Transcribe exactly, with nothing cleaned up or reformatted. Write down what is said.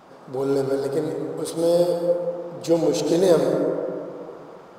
बोलने में, लेकिन उसमें जो मुश्किलें हम